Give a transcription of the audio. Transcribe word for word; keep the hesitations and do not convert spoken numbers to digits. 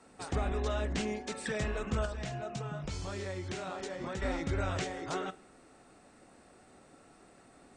Правила одни и цель одна. Моя игра, моя игра.